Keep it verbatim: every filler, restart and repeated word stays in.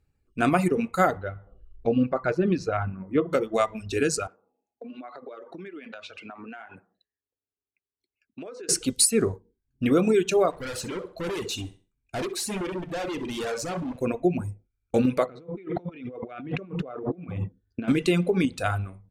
na mahiro mukaaga omu mpaka z'emizaano y'obugabe bwa Bungereza omu mwaka gwa rukumi rwenda ashatu na munaana. Moses Kipsiro niwe mwiruki owakurasireho kukora eki arikusimbura emidaali ebiri ya zaabu mukono gumwe omu mpaka z'okwiruka oburingwa bwa mita omutwaro gumwe na mita enkumi itaano